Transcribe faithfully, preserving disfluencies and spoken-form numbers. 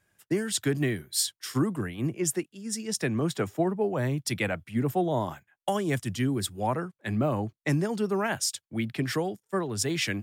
There's good news. TruGreen is the easiest and most affordable way to get a beautiful lawn. All you have to do is water and mow, and they'll do the rest. Weed control, fertilization,